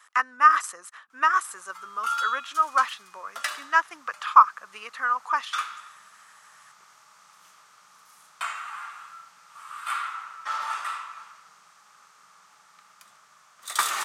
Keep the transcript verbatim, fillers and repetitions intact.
And masses, masses of the most original Russian boys do nothing but talk of the eternal questions.